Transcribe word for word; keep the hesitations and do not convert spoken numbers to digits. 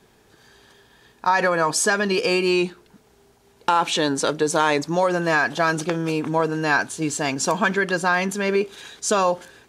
I don't know, seventy, eighty options of designs. More than that. John's giving me more than that, he's saying. So one hundred designs maybe. So